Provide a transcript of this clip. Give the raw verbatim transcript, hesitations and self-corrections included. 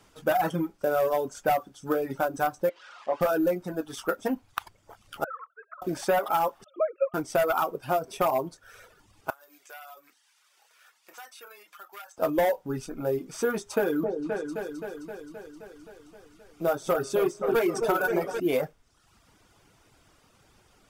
better than, than our old stuff. It's really fantastic. I'll put a link in the description. I'm helping Sarah out and Sarah out with her charms, and um, it's actually progressed a lot recently. Series two, two, two, two, two, two, two, two, no, sorry, Series three is coming out next year.